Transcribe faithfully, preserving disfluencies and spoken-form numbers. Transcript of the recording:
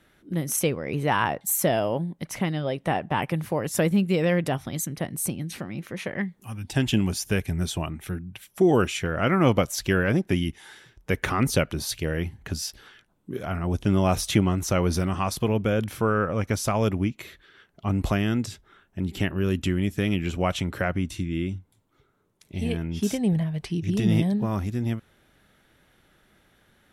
then stay where he's at. So it's kind of like that back and forth. So I think the, there are definitely some tense scenes for me, for sure. Oh, the tension was thick in this one, for for sure. I don't know about scary. I think the the concept is scary because, I don't know, within the last two months, I was in a hospital bed for like a solid week, unplanned, and you can't really do anything. You're just watching crappy T V. And he, he didn't even have a T V, he man. Well, he didn't have